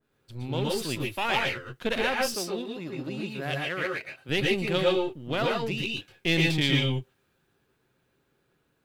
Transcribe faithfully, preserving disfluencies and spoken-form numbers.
mostly fire, could absolutely leave that area. They can go well deep into